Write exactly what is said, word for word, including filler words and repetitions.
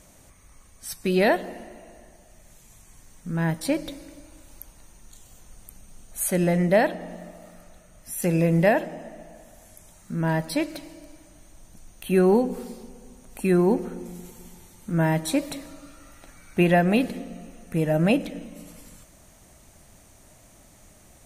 Spear, match it. Cylinder, cylinder, match it. Cube, cube, match it. Pyramid, pyramid.